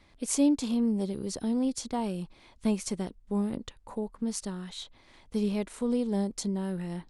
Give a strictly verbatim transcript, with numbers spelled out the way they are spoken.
It seemed to him that it was only today, thanks to that buoyant cork moustache, that he had fully learnt to know her.